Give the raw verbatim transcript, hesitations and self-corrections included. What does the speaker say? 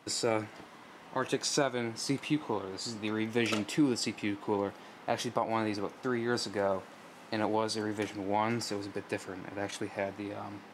This uh, Arctic seven C P U cooler. This is the revision two of the C P U cooler. I actually bought one of these about three years ago, and it was a revision one, so it was a bit different. It actually had the um,